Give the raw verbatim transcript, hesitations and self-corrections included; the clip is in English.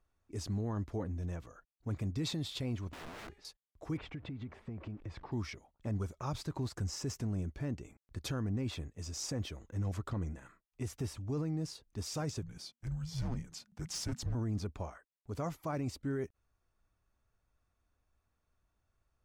is more important than ever. When conditions change with purpose, quick strategic thinking is crucial. And with obstacles consistently impending, determination is essential in overcoming them. It's this willingness, decisiveness, and resilience that sets Marines apart. With our fighting spirit,